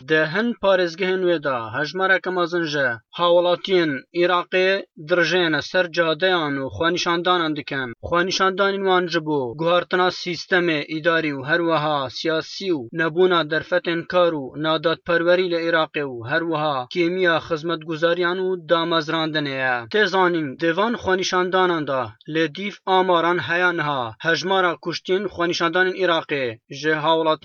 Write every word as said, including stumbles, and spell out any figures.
ده هن پارێزگehên wê de hejmareke mezin ji hawlatiyên Iraqê dirjêne ser cadeyan û xwenîşandanan dikin. Xwenîşandanên wan ji bo guhartina sîstemê îdarî û her wiha siyasî û nebûna derfetên kar û nadadperwerî li Iraqê û her wiha kêmiya xizmetguzariyan û damezrandinê ye. Tê zanîn di van xwenîşandanan de lê dîv amaran heya niha hejmara kuştiyên xwenîşandanên Iraqê ji hawlat